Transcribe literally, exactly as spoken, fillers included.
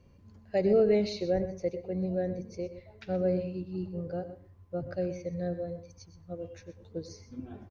Hariho benshi banditse ariko ntibanditse nk'abahinga, bakahise n'abanditse nk'abacuruzi.